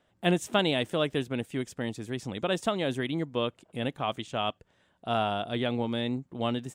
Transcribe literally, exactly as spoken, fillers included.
And it's funny, I feel like there's been a few experiences recently. But I was telling you, I was reading your book in a coffee shop. Uh, a young woman wanted to